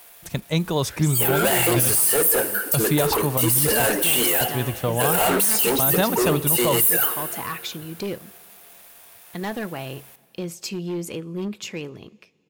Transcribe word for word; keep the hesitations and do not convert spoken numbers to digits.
Geen enkele scream gewonnen. Een fiasco van die, dat weet ik veel waar. Maar uiteindelijk zijn we toen ook al... Call to action you do. Another way is to use a Linktree link